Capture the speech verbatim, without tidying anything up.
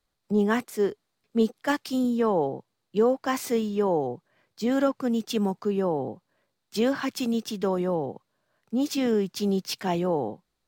にがつみっか金曜、ようか水曜、じゅうろくにち木曜、じゅうはちにち土曜、にじゅういちにち火曜。